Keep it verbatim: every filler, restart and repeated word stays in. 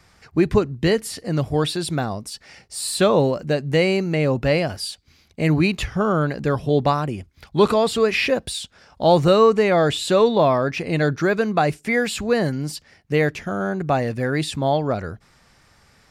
We put bits in the horses' mouths so that they may obey us, and we turn their whole body. Look also at ships. Although they are so large and are driven by fierce winds, they are turned by a very small rudder,